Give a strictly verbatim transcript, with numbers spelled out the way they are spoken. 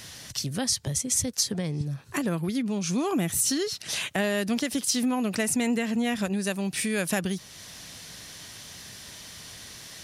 qui va se passer cette semaine. Alors oui, bonjour, merci. Euh, donc effectivement, donc la semaine dernière, nous avons pu fabriquer